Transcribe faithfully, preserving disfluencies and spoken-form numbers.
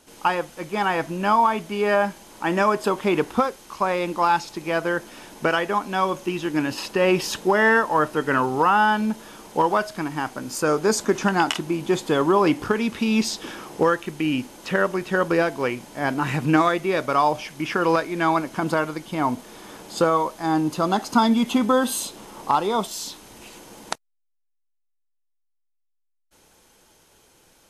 I have, again, I have no idea. I know it's okay to put clay and glass together, but I don't know if these are going to stay square or if they're going to run or what's going to happen. So this could turn out to be just a really pretty piece, or it could be terribly, terribly ugly, and I have no idea, but I'll be sure to let you know when it comes out of the kiln. So until next time, YouTubers, adios.